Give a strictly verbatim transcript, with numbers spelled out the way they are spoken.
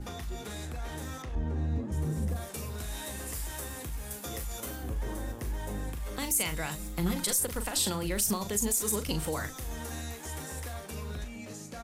I'm Sandra, and I'm just the professional your small business was looking for.